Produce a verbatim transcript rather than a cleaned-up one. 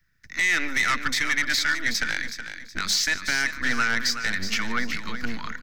and the opportunity to serve you today. Now sit back, relax, and enjoy the open water.